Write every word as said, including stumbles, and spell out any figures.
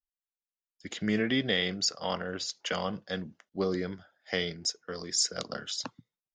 The community names honors John and William Haynes, early settlers.